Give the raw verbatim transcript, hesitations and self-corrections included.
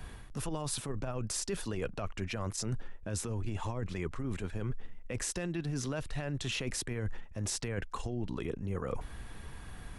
The philosopher bowed stiffly at Doctor Johnson, as though he hardly approved of him, extended his left hand to Shakespeare, and stared coldly at Nero.